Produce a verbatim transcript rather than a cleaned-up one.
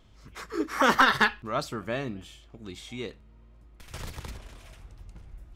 Bro, that's revenge. Holy shit.